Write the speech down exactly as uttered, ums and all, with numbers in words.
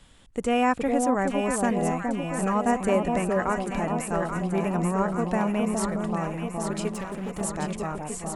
The day after his arrival was Sunday, and all that day the banker occupied himself in reading a Morocco-bound manuscript volume, which he took from the dispatch box.